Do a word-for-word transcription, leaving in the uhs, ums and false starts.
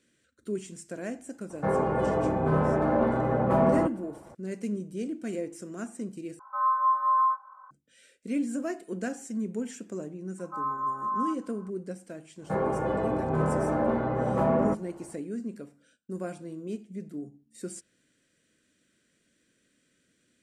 кто очень старается казаться лучше, чем есть. Для львов на этой неделе появится масса интересных. Реализовать удастся не больше половины задуманного, но и этого будет достаточно, чтобы вы смогли гордиться собой. Можно найти союзников, но важно иметь в виду все.